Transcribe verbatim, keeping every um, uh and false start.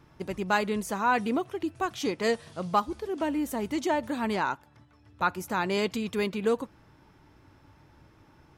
දෙපැති Biden සහ democratic පක්ෂයට බහුතර බලය සහිත ජයග්‍රහණයක්. පාකිස්තානයේ ටී ට්වෙන්ටි ලෝක